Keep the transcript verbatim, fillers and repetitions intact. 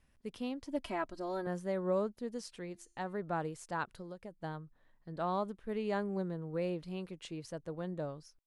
They came to the capital, and as they rode through the streets, everybody stopped to look at them, and all the pretty young women waved handkerchiefs at the windows.